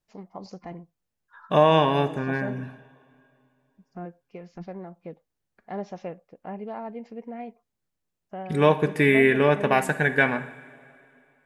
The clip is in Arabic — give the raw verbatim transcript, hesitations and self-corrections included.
في محافظة تانية. اه اه تمام. فسافرنا سافرنا وكده. انا سافرت، اهلي بقى قاعدين في بيتنا عادي. اللي هو كنت اللي هو فبننزل تبع كل سكن الجامعة.